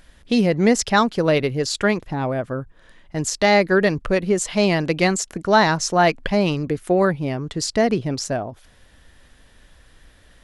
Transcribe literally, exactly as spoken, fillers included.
He had miscalculated his strength, however, and staggered and put his hand against the glass-like pane before him to steady himself.